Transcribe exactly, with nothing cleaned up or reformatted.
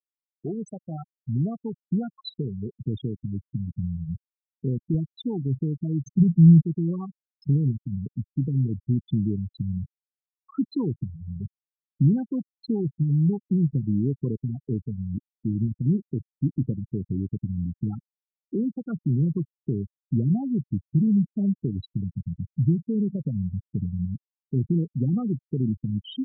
大阪港区役所をご紹介したいと思います。えー、区役所をご紹介するということは、その中の一番の重鎮でいらっしゃいます。区長さんです。港区長さんのインタビューをこれからお伺いしている中にお聞きいただこうということなんですが、大阪市港区長、山口照美さんという人の方です。女性の方なんですけれども、えー、この山口照美さん、出